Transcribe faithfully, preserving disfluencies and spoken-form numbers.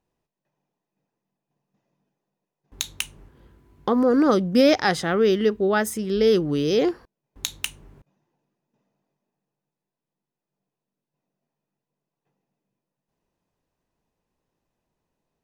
Ọmọ náà gbé àṣàrò elépo wá sí ilé ìwé.